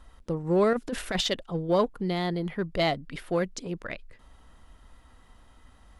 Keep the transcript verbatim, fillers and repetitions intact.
The roar of the freshet awoke Nan in her bed before daybreak.